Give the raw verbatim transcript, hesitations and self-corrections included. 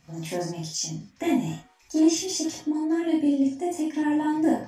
Bunu çözmek için deney gelişmiş ekipmanlarla birlikte tekrarlandı.